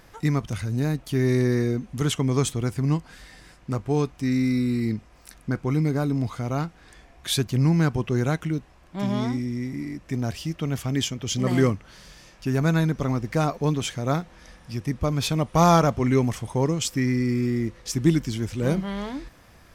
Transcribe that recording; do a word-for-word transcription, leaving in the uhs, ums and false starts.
Είμαι από τα Χανιά και βρίσκομαι εδώ στο Ρέθυμνο. Να πω ότι με πολύ μεγάλη μου χαρά ξεκινούμε από το Ηράκλειο mm-hmm. τη, την αρχή των εμφανίσεων, των συναυλιών. Ναι. Και για μένα είναι πραγματικά όντως χαρά, γιατί πάμε σε ένα πάρα πολύ όμορφο χώρο στη, στην πύλη της Βιθλεέμ. Mm-hmm.